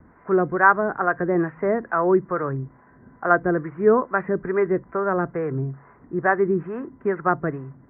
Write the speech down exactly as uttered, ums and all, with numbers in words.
Col·laborava a la cadena SER a Hoy por Hoy. A la televisió va ser el primer director de l'A P M i va dirigir Qui els va parir.